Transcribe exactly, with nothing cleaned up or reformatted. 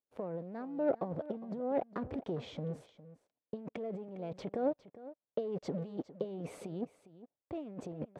for a number of indoor applications, including electrical, H V A C, painting,